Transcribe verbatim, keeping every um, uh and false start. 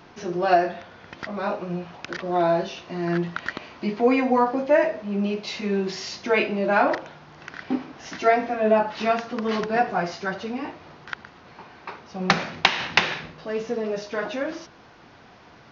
piece of lead from out in the garage, and before you work with it, you need to straighten it out, strengthen it up just a little bit by stretching it. So I'm going to place it in the stretchers.